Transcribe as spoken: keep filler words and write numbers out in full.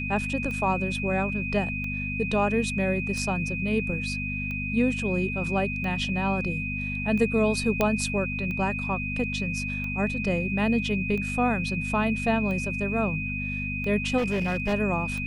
After the fathers were out of debt, the daughters married the sons of neighbors, usually of like nationality, and the girls who once worked in Black Hawk kitchens are today managing big farms and fine families of their own. Their children are better off